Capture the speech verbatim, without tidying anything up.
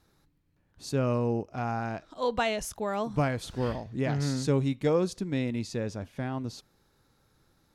So, uh, oh, by a squirrel. By a squirrel, yes. Mm-hmm. So he goes to me and he says, "I found the."